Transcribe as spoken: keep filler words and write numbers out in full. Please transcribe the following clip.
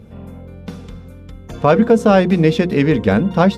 Fabrika sahibi Neşet Evirgen, taş